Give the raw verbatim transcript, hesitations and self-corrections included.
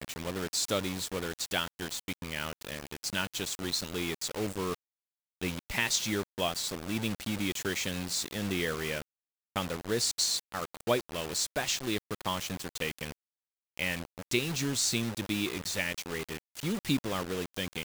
whether it's studies, whether it's doctors speaking out, and it's not just recently, it's over the past year plus. The leading pediatricians in the area found the risks are quite low, especially if precautions are taken, and dangers seem to be exaggerated. Few people are really thinking